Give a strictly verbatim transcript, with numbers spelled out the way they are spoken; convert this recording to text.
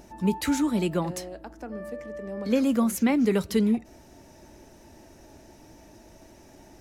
mais toujours élégantes. L'élégance même de leur tenue